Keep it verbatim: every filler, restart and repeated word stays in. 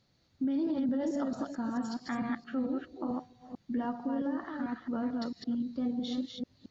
Many members of the cast and crew of Blacula had worked in television.